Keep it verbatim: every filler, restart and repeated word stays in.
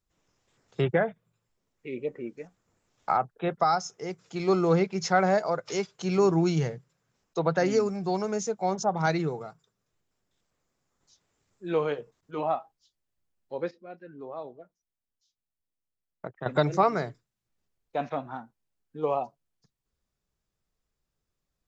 ठीक है। ठीक है ठीक है। आपके पास एक किलो लोहे की छड़ है और एक किलो रुई है। तो बताइए हम्म। उन दोनों में से कौन सा भारी होगा। लोहे। लोहा। ऑब्वियस बात है, लोहा होगा। अच्छा, सिंपल है। कंफर्म है। कंफर्म, हाँ। लोहा।